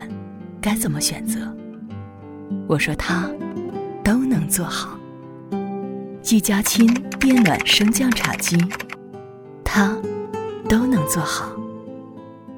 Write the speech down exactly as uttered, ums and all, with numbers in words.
该怎么选择？我说他都能做好。季家亲电暖升降茶几，他都能做好。